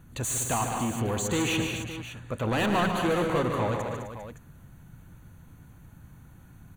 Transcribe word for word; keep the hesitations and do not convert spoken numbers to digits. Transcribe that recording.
to stop deforestation. But the landmark Kyoto Protocol